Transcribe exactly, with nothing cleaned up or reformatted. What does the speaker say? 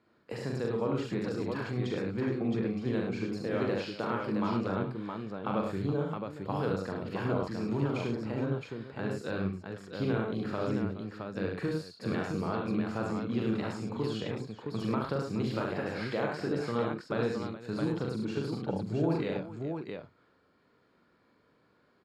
essentielle Rolle spielt. Also Itachi, er will unbedingt Hina beschützen, er will der starke Mann sein, aber für Hina braucht er das gar nicht. Wir haben ja auch diesen wunderschönen Panel, als ähm, Hina ihn quasi äh, küsst zum ersten Mal und ihm quasi ihren ersten Kuss schenkt. Und sie macht das nicht, weil er der Stärkste ist, sondern weil er sie versucht hat zu beschützen, obwohl er